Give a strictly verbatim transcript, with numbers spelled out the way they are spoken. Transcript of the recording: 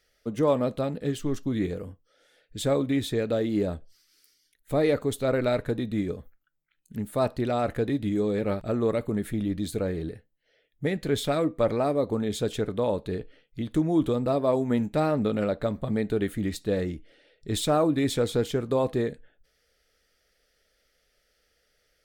Jonathan e il suo scudiero. E Saul disse ad Aia: fai accostare l'arca di Dio. Infatti l'arca di Dio era allora con i figli di Israele. Mentre Saul parlava con il sacerdote, il tumulto andava aumentando nell'accampamento dei Filistei, e Saul disse al sacerdote: